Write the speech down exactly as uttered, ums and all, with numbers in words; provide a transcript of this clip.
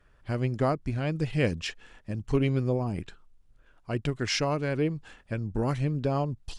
Having got behind the hedge and put him in the light, I took a shot at him and brought him down